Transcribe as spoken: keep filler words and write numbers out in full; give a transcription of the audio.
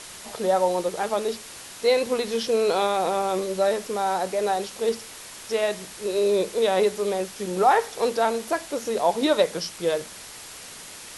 Aufklärung und das einfach nicht den politischen, äh, ähm, sag ich jetzt mal, Agenda entspricht, der äh, ja hier so Mainstream läuft und dann zack, ist sie auch hier weggespielt.